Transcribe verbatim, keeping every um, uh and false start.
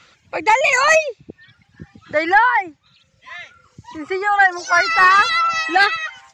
Oy, dali, oy! Dayloy! Sinsiyo rin mong kwarta? La!